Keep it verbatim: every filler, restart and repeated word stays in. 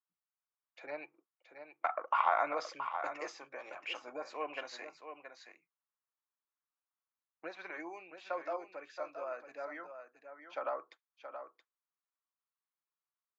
خلينا خلينا انا بس بتاسف يعني مش that's all I'm gonna say that's all I'm gonna say بالنسبه للعيون شاوت اوت تو الكسندر ديداريو شاوت اوت شاوت اوت